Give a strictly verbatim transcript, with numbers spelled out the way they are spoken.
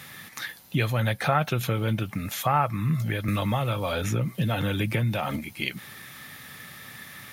Die auf einer Karte verwendeten Farben werden normalerweise in einer Legende angegeben.